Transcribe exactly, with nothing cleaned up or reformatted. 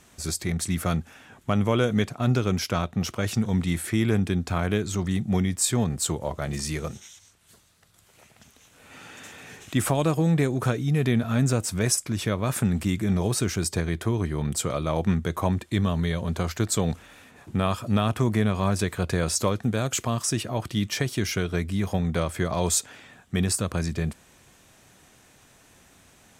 Systems liefern. Man wolle mit anderen Staaten sprechen, um die fehlenden Teile sowie Munition zu organisieren. Die Forderung der Ukraine, den Einsatz westlicher Waffen gegen russisches Territorium zu erlauben, bekommt immer mehr Unterstützung. Nach NATO-Generalsekretär Stoltenberg sprach sich auch die tschechische Regierung dafür aus. Ministerpräsident